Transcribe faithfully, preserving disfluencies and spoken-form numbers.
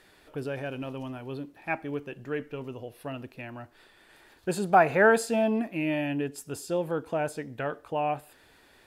because I had another one that I wasn't happy with that draped over the whole front of the camera. This is by Harrison, and it's the Silver Classic Dark Cloth.